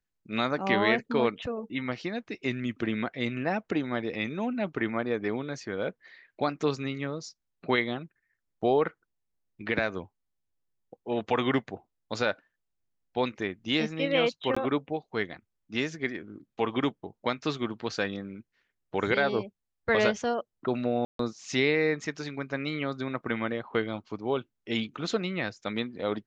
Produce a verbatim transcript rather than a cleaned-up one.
Nada que Oh, ver es con, mucho. imagínate en mi prima, en la primaria, en una primaria de una ciudad, ¿cuántos niños juegan por grado o por grupo? O sea, ponte, diez Es que de niños por hecho, grupo juegan, diez gri- por grupo. ¿Cuántos grupos hay en por grado? sí, O pero sea, eso, como cien, ciento cincuenta niños de una primaria juegan fútbol, e incluso niñas también.